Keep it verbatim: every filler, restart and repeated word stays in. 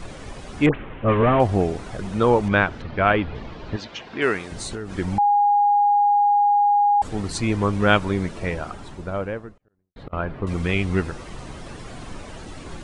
If Araujo had no map to guide him, his experience served him to see him unraveling the chaos without ever turning aside from the main river.